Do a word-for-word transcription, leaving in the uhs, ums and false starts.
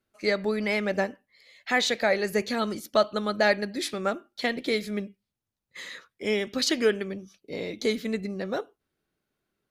baskıya boyun eğmeden her şakayla zekamı ispatlama derdine düşmemem, kendi keyfimin, e, paşa gönlümün e, keyfini dinlemem.